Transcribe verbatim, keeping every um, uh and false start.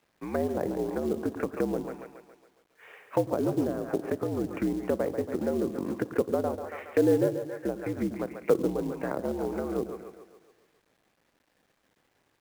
mang lại nguồn năng lượng tích cực cho mình. Không phải lúc nào cũng sẽ có người truyền cho bạn cái sự năng lượng tích cực đó đâu. Cho nên á, là cái việc mà tự mình tạo ra nguồn năng lượng